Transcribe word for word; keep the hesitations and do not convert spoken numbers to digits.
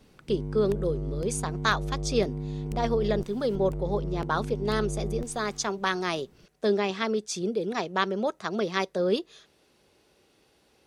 kỷ cương đổi mới sáng tạo phát triển. Đại hội lần thứ mười một của Hội Nhà báo Việt Nam sẽ diễn ra trong ba ngày, từ ngày hai mươi chín đến ngày ba mươi mốt tháng mười hai tới.